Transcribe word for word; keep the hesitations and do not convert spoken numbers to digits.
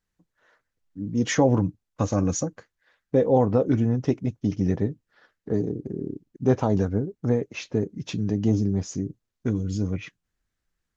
bir showroom tasarlasak ve orada ürünün teknik bilgileri, e, detayları ve işte içinde gezilmesi, ıvır zıvır